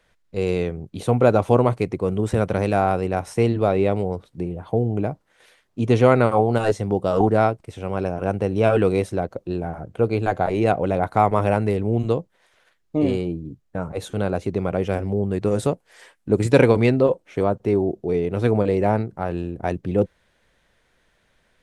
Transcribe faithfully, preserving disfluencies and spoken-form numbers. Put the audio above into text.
em, y son plataformas que te conducen a través de la, de la selva, digamos, de la jungla, y te llevan a una desembocadura que se llama la Garganta del Diablo, que es la, ca- la- creo que es la caída o la cascada más grande del mundo. Mm. eh, y nada, es una de las siete maravillas del mundo y todo eso. Lo que sí te recomiendo, llévate, u- eh, no sé cómo le dirán al, al piloto